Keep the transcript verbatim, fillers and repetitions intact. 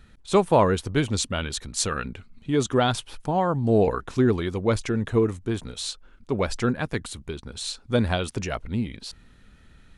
So far as the businessman is concerned, he has grasped far more clearly the Western code of business, the Western ethics of business, than has the Japanese.